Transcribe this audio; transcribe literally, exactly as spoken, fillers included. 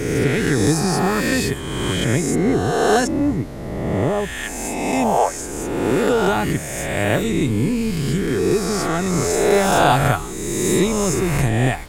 seamlessly connect.